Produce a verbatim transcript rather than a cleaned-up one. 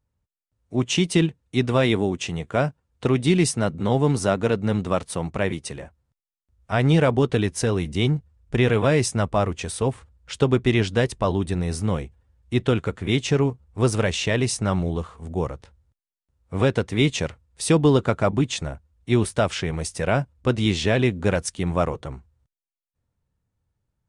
Учитель и два его ученика трудились над новым загородным дворцом правителя. Они работали целый день, прерываясь на пару часов, чтобы переждать полуденный зной, и только к вечеру возвращались на мулах в город. В этот вечер все было как обычно, и уставшие мастера подъезжали к городским воротам.